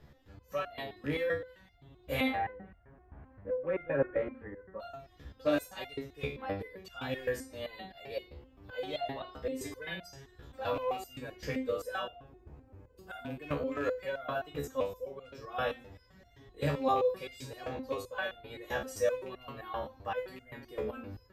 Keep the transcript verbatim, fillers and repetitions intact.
front and rear, and they're way better bang for your buck. Plus, I get to pick my bigger tires, and I get, I, yeah, I want the basic rims, but I'm obviously going to trade those out. I'm going to order a pair of, I think it's called four-wheel drive. They have a lot of locations, they have one close by to me, they have a sale going on now, buy three rims, get one